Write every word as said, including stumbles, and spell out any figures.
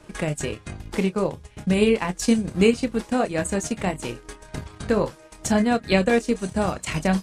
까지 그리고 매일 아침 네 시부터 여섯 시까지 또 저녁 여덟 시부터 자정